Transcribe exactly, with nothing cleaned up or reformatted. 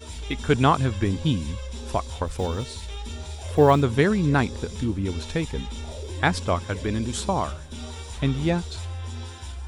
It could not have been he, thought Carthoris, for on the very night that Thuvia was taken, Astok had been in Dusar, and yet...